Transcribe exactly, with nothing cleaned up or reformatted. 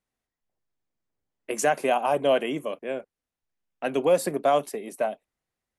Exactly. I, I had no idea either. Yeah. And the worst thing about it is that